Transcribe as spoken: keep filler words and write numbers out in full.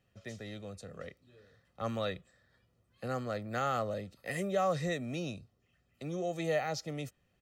think that you're going to the right. Yeah. I'm like, and I'm like, nah, like, and y'all hit me. And you over here asking me